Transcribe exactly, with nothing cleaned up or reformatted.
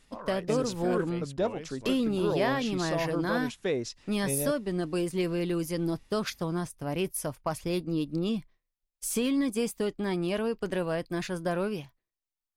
Теодор Вурм. И ни я, ни моя жена не особенно боязливые люди, но то, что у нас творится в последние дни, сильно действует на нервы и подрывает наше здоровье.